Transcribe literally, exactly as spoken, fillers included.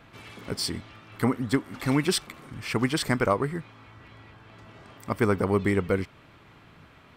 Let's see. Can we do? Can we just? Should we just camp it out right here? I feel like that would be the better.